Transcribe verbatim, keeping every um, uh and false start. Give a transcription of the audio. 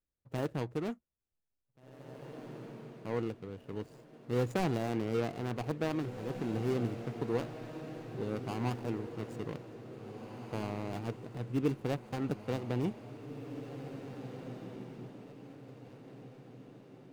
بتاعتها وكده. هقول لك يا باشا، بص، هي سهلة يعني. هي أنا بحب أعمل الحاجات اللي هي مش بتاخد وقت وطعمها حلو في نفس الوقت. فهت... هتجيب الفراخ، عندك فراخ بانيه؟